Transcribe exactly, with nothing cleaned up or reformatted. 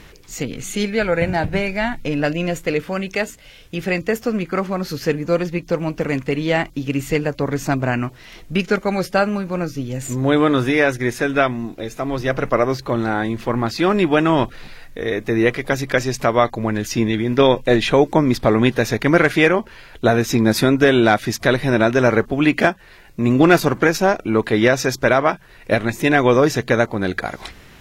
Sí, Silvia Lorena Vega en las líneas telefónicas y frente a estos micrófonos sus servidores Víctor Monterrentería y Griselda Torres Zambrano. Víctor, ¿cómo estás? Muy buenos días. Muy buenos días, Griselda. Estamos ya preparados con la información y bueno, eh, te diría que casi casi estaba como en el cine, viendo el show con mis palomitas. ¿A qué me refiero? La designación de la Fiscal General de la República. Ninguna sorpresa, lo que ya se esperaba, Ernestina Godoy se queda con el cargo.